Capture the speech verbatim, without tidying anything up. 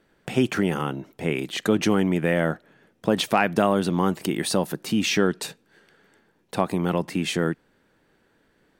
Patreon page. Go join me there. Pledge five dollars a month. Get yourself a t-shirt. Talking Metal t-shirt.